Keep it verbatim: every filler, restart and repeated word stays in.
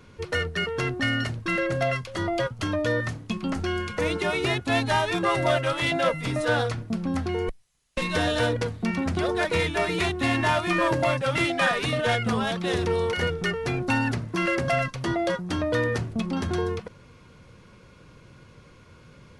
Pinjo yete gabi mongodo inofisa. Igala, yoka kilo yete na wi mongodo ina ila to atero.